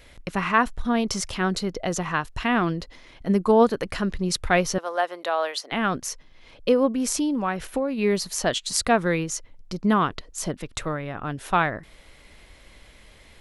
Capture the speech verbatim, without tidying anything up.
If a half pint is counted as a half pound, and the gold at the company's price of eleven dollars an ounce, it will be seen why four years of such discoveries did not set Victoria on fire.